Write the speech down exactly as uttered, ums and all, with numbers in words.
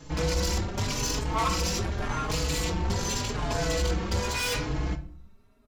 Talking about